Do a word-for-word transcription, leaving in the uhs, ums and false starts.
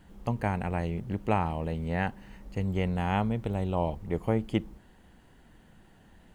ต้องการอะไรหรือเปล่าอะไรเงี้ยใจเย็นนะไม่เป็นไรหรอกเดี๋ยวค่อยคิด